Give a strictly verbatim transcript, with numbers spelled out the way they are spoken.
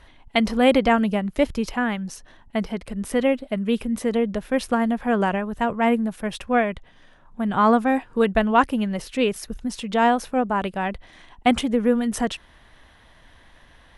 and laid it down again fifty times, and had considered and reconsidered the first line of her letter without writing the first word, when Oliver, who had been walking in the streets with Mister Giles for a bodyguard, entered the room in such